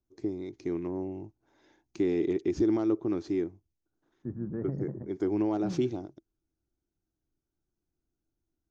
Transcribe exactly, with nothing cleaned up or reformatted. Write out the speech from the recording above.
que, que uno, que e- es el malo conocido. Sí, sí, Entonces, sí. entonces uno va a la fija.